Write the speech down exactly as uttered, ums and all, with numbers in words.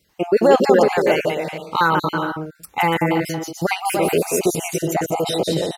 We will do everything, um, and right face is examination.